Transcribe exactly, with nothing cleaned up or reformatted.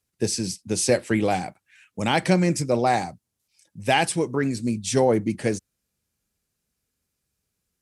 This is the Set Free Lab. When I come into the lab, that's what brings me joy, because